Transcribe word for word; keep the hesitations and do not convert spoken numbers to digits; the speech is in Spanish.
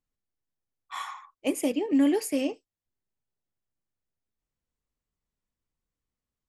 ¿En serio? No lo sé.